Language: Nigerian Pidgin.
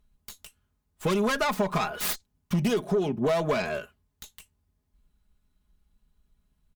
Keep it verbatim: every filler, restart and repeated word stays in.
For the weather forecast, today cold well well.